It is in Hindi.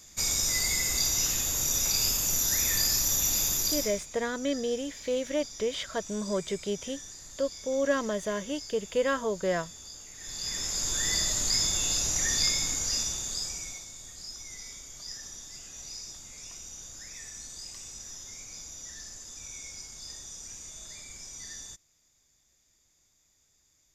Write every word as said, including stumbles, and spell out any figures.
कि रेस्तरां में मेरी फेवरेट डिश खत्म हो चुकी थी तो पूरा मज़ा ही किरकिरा हो गया।